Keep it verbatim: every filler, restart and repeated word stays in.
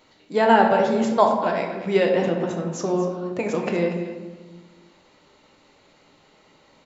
Yeah lah, but he's not like weird as a person, so I think it's okay.